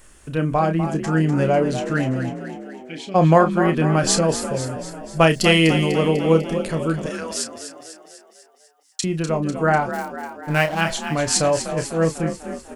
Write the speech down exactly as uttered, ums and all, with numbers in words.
It embodied the dream that I was dreaming. A Marguerite and myself there, by day in the little wood that covered the hills. Seated on the grass, and I asked myself if earthly